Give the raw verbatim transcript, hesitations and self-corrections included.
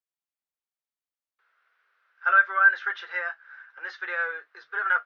Hello everyone, it's Richard here, and this video is a bit of an update.